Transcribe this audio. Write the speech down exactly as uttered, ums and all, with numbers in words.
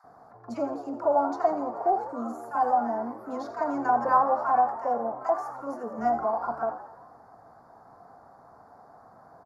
Dzięki połączeniu kuchni z salonem mieszkanie nabrało charakteru ekskluzywnego apartamentu.